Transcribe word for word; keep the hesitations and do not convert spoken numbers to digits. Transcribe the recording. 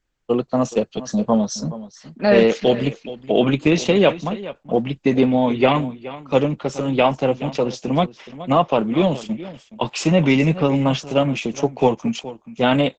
ağırlıkta nasıl yapacaksın? Yapamazsın. Evet. Ee, oblik, oblikleri şey yapmak, oblik dediğim o yan, karın kasının yan tarafını çalıştırmak ne yapar biliyor musun? Aksine belini kalınlaştıran bir şey. Çok korkunç. Yani